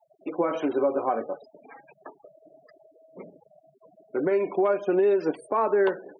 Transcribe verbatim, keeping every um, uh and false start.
Any questions about the Holocaust? The main question is, if Father